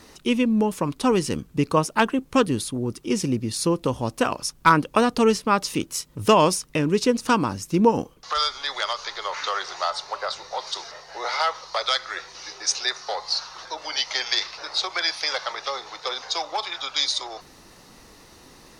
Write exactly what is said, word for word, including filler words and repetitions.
even more from tourism, because agri-produce would easily be sold to hotels and other tourism outfits, thus enriching farmers the more. Presently, we are not thinking of tourism as much as we ought to. We have Badagry, the, the slave ports, Omunike Lake. There's so many things that can be done with tourism. So what we need to do is to